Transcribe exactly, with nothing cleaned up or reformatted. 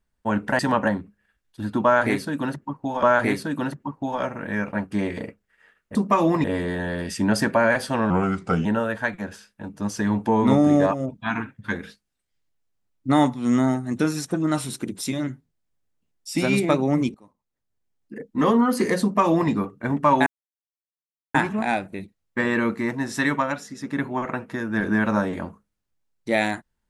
o el Prime, se llama Prime. Entonces tú pagas Sí, eso y con eso puedes jugar, pagas eso y con eso puedes jugar eh, ranque. Es un pago único. Eh, si no se paga eso, no, no está lleno de hackers. Entonces es un poco complicado no, jugar con hackers. no, pues no. Entonces es como una suscripción. O sea, no es Sí, pago único. no, no, sí, es un pago único. Es un pago Ah, único, ah, ok. pero que es necesario pagar si se quiere jugar ranque de, de verdad, digamos. Ya.